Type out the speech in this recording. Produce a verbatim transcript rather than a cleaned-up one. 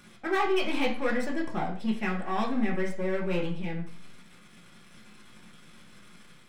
Arriving at the headquarters of the club, he found all the members there awaiting him.